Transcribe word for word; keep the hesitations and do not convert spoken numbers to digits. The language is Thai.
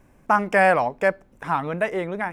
ตังแกเหรอแกหาเงินได้เองหรือไง